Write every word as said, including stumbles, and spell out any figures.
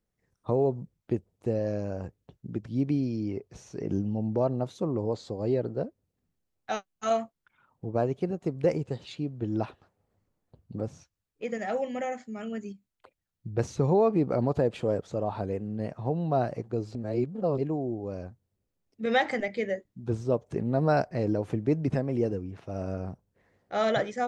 هو بت بتجيبي الس- الممبار نفسه اللي هو الصغير ده، اه اه. وبعد كده تبدأي تحشيه باللحمة بس. ايه ده، انا اول مره اعرف المعلومه دي. بس هو بيبقى متعب شوية بصراحة، لأن هما الجزمعيين بيعملوا بمكنه كده. بالظبط، إنما لو في البيت بيتعمل يدوي ف اه لا، دي صعبه